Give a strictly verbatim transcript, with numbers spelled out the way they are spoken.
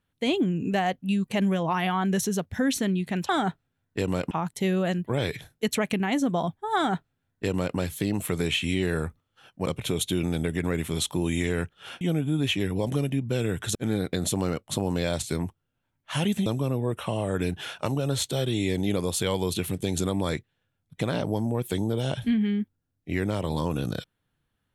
thing that you can rely on. This is a person you can huh, yeah, my, talk to, and right. it's recognizable. Huh. Yeah, my, my theme for this year, went up to a student and they're getting ready for the school year. What are you going to do this year? Well, I'm going to do better. Cause, and, and someone, someone may ask them, how do you think I'm going to work hard and I'm going to study? And, you know, they'll say all those different things. And I'm like, can I add one more thing to that? Mm-hmm. You're not alone in it.